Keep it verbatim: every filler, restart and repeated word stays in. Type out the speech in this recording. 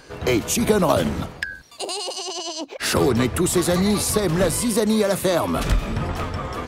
et Chicken Run. Shaun et tous ses amis sèment la zizanie à la ferme.